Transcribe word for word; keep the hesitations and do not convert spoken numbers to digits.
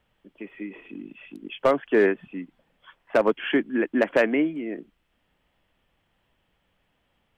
C'est, c'est, c'est, c'est, je pense que c'est, ça va toucher la, la famille.